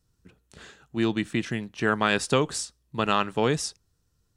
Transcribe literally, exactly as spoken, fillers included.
We will be featuring Jeremiah Stokes, Manon Voice,